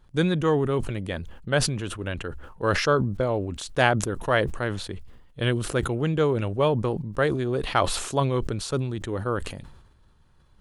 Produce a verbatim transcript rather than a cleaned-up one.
Then the door would open again, messengers would enter, or a sharp bell would stab their quiet privacy, and it was like a window in a well-built, brightly lit house flung open suddenly to a hurricane.